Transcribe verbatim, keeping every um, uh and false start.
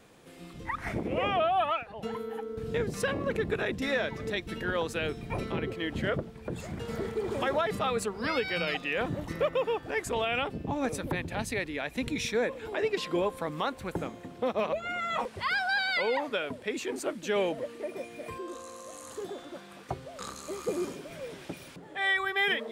It sounded like a good idea to take the girls out on a canoe trip. My wife thought it was a really good idea. Thanks, Alana. Oh, it's a fantastic idea. I think you should. I think you should go out for a month with them. Yeah! Oh, the patience of Job. Hey, we made it!